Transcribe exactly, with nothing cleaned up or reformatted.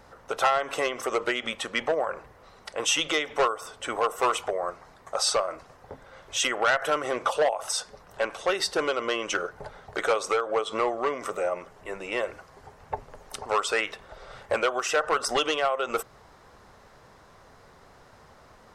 The time came for the baby to be born, and she gave birth to her firstborn, a son. She wrapped him in cloths and placed him in a manger, because there was no room for them in the inn. Verse eight, and there were shepherds living out in the